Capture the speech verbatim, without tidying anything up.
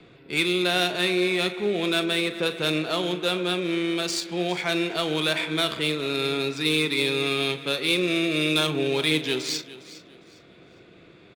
إلا أن يكون ميتة أو دما مسفوحا أو لحم خنزير فإنه رجس